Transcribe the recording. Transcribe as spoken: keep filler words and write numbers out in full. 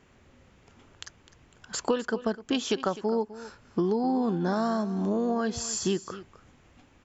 сколько подписчиков у лунамосик